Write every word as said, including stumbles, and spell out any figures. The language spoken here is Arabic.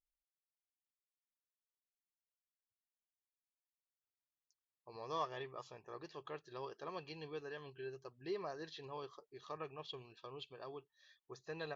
الموضوع غريب اصلا. انت لو جيت فكرت، اللي هو طالما الجن بيقدر يعمل كل ده، طب ليه ما قدرش ان هو يخ- يخرج نفسه من الفانوس من الاول، واستنى